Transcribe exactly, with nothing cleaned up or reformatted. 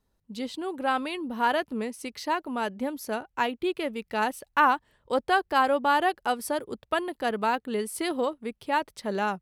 जिष्णु ग्रामीण भारतमे शिक्षाक माध्यमसँ आइ.टी. के विकास आ ओतय कारोबारक अवसर उत्पन्न करबाक लेल सेहो विख्यात छलाह।